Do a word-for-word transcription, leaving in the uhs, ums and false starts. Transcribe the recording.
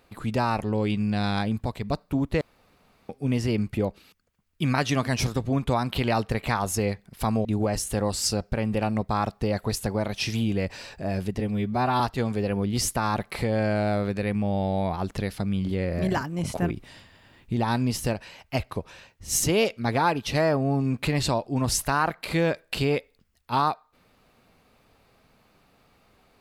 liquidarlo in, in poche battute. Un esempio, immagino che a un certo punto anche le altre case famose di Westeros prenderanno parte a questa guerra civile, eh, vedremo i Baratheon, vedremo gli Stark, eh, vedremo altre famiglie, i Lannister. Cui... i Lannister. Ecco, se magari c'è un, che ne so, uno Stark che ha